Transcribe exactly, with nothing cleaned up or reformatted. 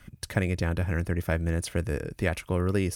cutting it down to one hundred thirty-five minutes for the theatrical release.